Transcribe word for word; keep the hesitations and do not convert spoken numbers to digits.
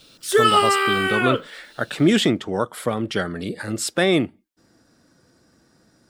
from the hospital in Dublin are commuting to work from Germany and Spain.